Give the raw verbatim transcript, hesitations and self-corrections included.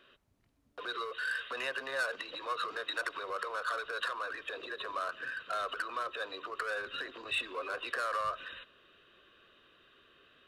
Many other the muscle net not aware of a color time is and either Chama, Beduma and the photo safe machine on Ajikara.